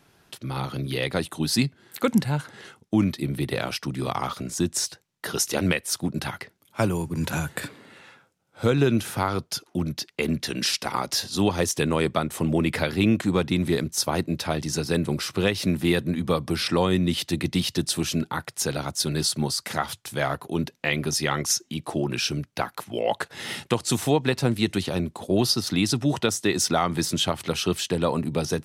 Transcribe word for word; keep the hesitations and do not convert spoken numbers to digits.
Maren Jäger, ich grüße Sie. Guten Tag. Und im W D R-Studio Aachen sitzt Christian Metz. Guten Tag. Hallo, guten Tag. Höllenfahrt und Entenstaat. So heißt der neue Band von Monika Rink, über den wir im zweiten Teil dieser Sendung sprechen werden, über beschleunigte Gedichte zwischen Akzelerationismus, Kraftwerk und Angus Youngs ikonischem Duckwalk. Doch zuvor blättern wir durch ein großes Lesebuch, das der Islamwissenschaftler, Schriftsteller und Übersetzer